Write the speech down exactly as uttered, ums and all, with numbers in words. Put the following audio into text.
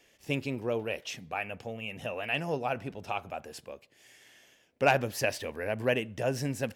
Think and Grow Rich by Napoleon Hill. And I know a lot of people talk about this book, but I've obsessed over it. I've read it dozens of